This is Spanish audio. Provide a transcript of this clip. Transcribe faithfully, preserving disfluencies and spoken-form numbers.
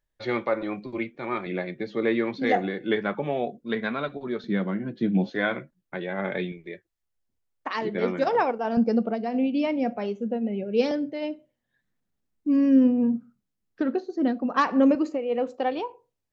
para ni un turista más. Y la gente suele, yo no sé, La- le- les da como, les gana la curiosidad para a chismosear allá a India, Tal vez yo, la literalmente. verdad, no entiendo. Por allá no iría ni a países del Medio Oriente. Mm, creo que eso serían como. Ah, no me gustaría ir a Australia.